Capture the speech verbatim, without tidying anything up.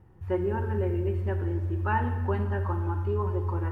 El exterior de la iglesia principal cuenta con motivos decorativos